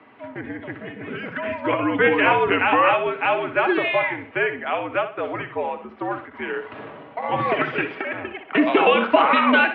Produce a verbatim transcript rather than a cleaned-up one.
He's got real bitch, I was, I, I was, I was at the fucking thing. I was at the, what do you call it, the storage container. Oh, shit. It's so fucking nuts.